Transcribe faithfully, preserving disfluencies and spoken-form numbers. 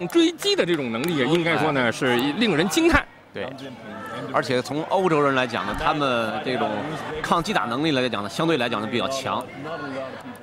追击的这种能力，应该说呢是令人惊叹。对，而且从欧洲人来讲呢，他们这种抗击打能力来讲呢，相对来讲呢比较强。